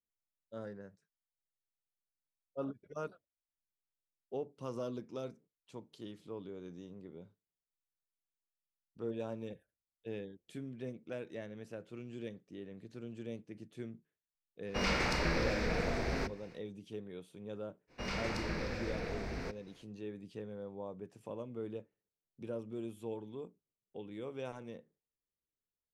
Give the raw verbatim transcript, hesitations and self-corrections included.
Aynen. Pazarlıklar, o pazarlıklar çok keyifli oluyor dediğin gibi. Böyle hani e, tüm renkler, yani mesela turuncu renk diyelim ki, turuncu renkteki tüm e, eşyaları satın almadan ev dikemiyorsun, ya da her birinden birer ev dikmeden ikinci evi dikememe muhabbeti falan, böyle biraz böyle zorlu oluyor ve hani